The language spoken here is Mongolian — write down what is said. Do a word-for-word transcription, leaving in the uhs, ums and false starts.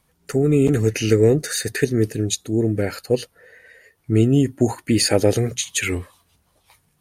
Түүний энэ хөдөлгөөнд сэтгэл мэдрэмж дүүрэн байх тул миний бүх бие салгалан чичирэв.